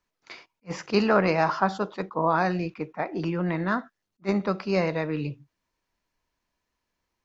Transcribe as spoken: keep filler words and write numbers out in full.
Ezki-lorea jasotzeko ahalik eta ilunena den tokia erabili.